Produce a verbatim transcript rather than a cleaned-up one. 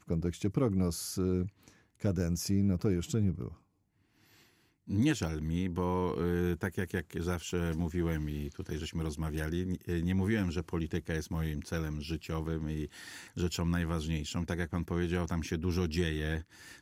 w kontekście prognoz kadencji, no to jeszcze nie było. Nie żal mi, bo y, tak jak, jak zawsze mówiłem i tutaj żeśmy rozmawiali, nie, nie mówiłem, że polityka jest moim celem życiowym i rzeczą najważniejszą. Tak jak pan powiedział, tam się dużo dzieje.